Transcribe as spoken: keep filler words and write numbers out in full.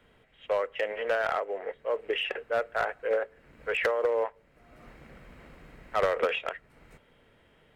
ساکنین ابو موسی به شدت تحت فشار رو قرار داشتن.